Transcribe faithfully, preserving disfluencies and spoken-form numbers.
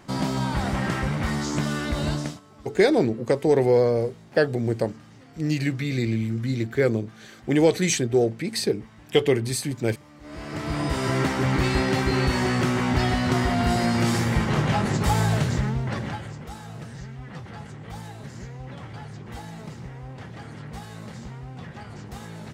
Canon, у которого, как бы мы там не любили или любили Canon, у него отличный Dual Pixel, который действительно...